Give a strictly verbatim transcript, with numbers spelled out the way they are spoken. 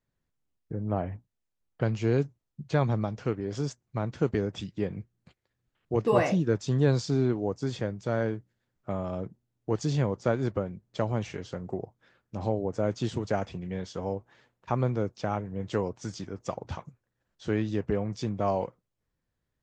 原来感觉这样还蛮特别，是蛮特别的体验。我我自己对，的经验是我之前在呃，我之前有在日本交换学生过，然后我在寄宿家庭里面的时候，他们的家里面就有自己的澡堂，所以也不用进到